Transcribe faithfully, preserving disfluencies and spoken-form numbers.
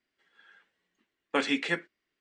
But he kept